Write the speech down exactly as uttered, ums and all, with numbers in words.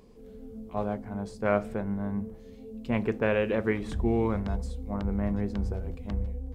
all that kind of stuff, and then you can't get that at every school, and that's one of the main reasons that I came here.